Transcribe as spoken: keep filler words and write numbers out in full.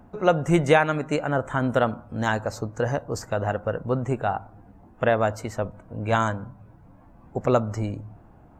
उपलब्धि ज्ञानमिति अनर्थांतरम न्याय का सूत्र है, उसके आधार पर बुद्धि का पर्यायवाची शब्द ज्ञान, उपलब्धि,